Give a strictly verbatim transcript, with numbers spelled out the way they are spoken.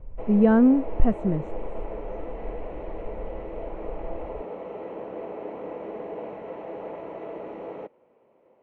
The Young Pessimists.